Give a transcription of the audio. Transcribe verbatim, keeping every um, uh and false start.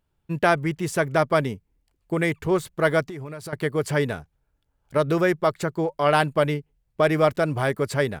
घन्टा बितिसक्दा पनि कुनै ठोस प्रगति हुन सकेको छैन र दुवै पक्षको अडान पनि परिवर्तन भएको छैन।